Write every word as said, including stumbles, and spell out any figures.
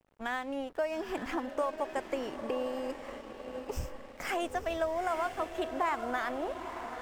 นานีก็ยังเห็นทำตัวปกติดีใครจะไปรู้ล่ะว่าเขาคิดแบบนั้น